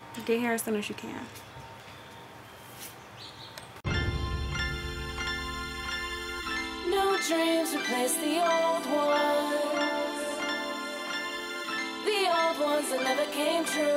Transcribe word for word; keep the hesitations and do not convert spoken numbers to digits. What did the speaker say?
Get here as soon as you can. No dreams replace the old ones. The old ones that never came true.